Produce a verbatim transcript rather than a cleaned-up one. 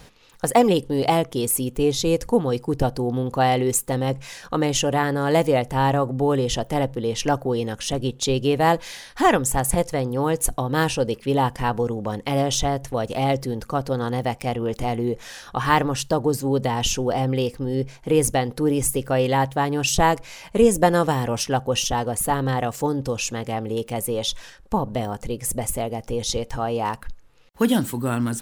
Az emlékmű elkészítését komoly kutatómunka előzte meg, amely során a levéltárakból és a település lakóinak segítségével háromszázhetvennyolc a második világháborúban elesett vagy eltűnt katona neve került elő. A hármas tagozódású emlékmű részben turisztikai látványosság, részben a város lakossága számára fontos megemlékezés. Papp Beatrix beszélgetését hallják. Hogyan fogalmaz